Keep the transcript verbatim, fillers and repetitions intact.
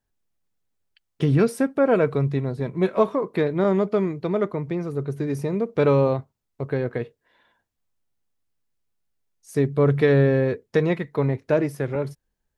Que yo sepa era la continuación. Mira, ojo, que no, no tom- tómalo con pinzas lo que estoy diciendo, pero... Ok, ok. Sí, porque tenía que conectar y cerrar.